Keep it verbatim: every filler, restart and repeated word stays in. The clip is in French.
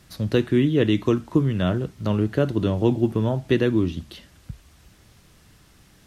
sont accueillis à l'école communale dans le cadre d'un regroupement pédagogique.